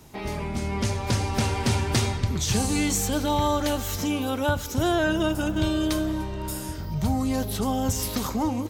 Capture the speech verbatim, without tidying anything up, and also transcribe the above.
چه بی صدا رفتی و رفته بوی تو از تو خون